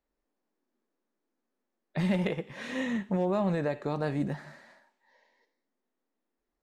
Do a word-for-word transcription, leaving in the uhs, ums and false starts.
Bon bah on est d'accord, David.